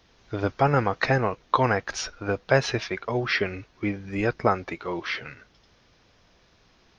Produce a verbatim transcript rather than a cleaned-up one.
The Panama Canal connects the Pacific Ocean with the Atlantic Ocean.